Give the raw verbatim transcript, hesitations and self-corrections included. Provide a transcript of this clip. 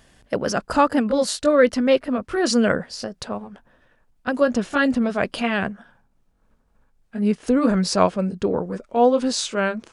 "It was a cock and bull story to make him a prisoner," said Tom. "I'm going to find him if I can." And he threw himself on the door with all of his strength